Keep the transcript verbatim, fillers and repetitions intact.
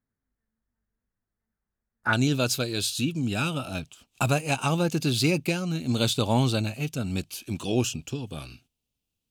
Anil war zwar erst sieben Jahre alt, aber er arbeitete sehr gerne im Restaurant seiner Eltern mit, im großen Turban.